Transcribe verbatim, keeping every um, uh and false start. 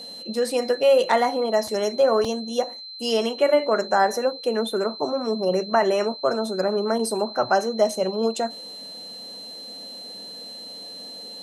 Yo siento que a las generaciones de hoy en día tienen que recordárselos que nosotros como mujeres valemos por nosotras mismas y somos capaces de hacer muchas